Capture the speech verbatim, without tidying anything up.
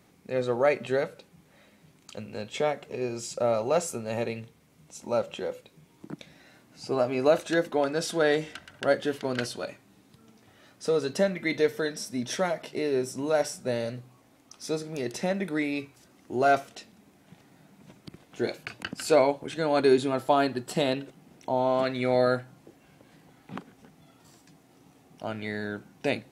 there's a right drift, and the track is uh, less than the heading. It's left drift. So let me left drift going this way, right drift going this way. So it's a ten degree difference. The track is less than, so it's going to be a ten degree left drift. So what you're going to want to do is you want to find the ten on your on your thing.